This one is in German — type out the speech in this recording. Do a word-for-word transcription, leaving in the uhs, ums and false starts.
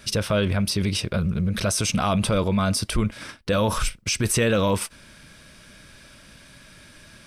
nicht der Fall. Wir haben es hier wirklich mit einem klassischen Abenteuerroman zu tun, der auch speziell darauf